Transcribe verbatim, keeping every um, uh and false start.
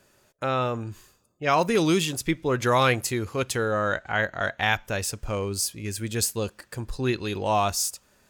Um, yeah, all the allusions people are drawing to Hutter are, are, are apt, I suppose, because we just look completely lost